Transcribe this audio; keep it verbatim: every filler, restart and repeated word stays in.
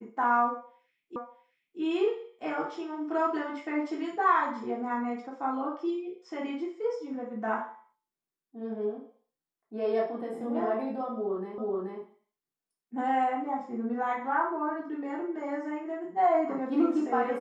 e tal. E eu tinha um problema de fertilidade. E a minha médica falou que seria difícil de engravidar, Uhum. E aí aconteceu o entendeu? milagre do amor, né? Amor, né? É, minha filha, o milagre do amor, no primeiro mês eu engravidei da minha Aquilo que princesa.